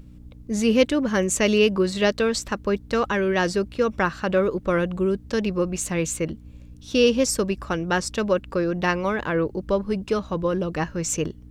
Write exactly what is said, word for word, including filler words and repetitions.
যিহেতু ভাঞ্চালীয়ে গুজৰাটৰ স্থাপত্য আৰু ৰাজকীয় প্ৰাসাদৰ ওপৰত গুৰুত্ব দিব বিচাৰিছিল, সেয়েহে ছবিখন বাস্তৱতকৈও ডাঙৰ আৰু উপভোগ্য হ'ব লগা হৈছিল।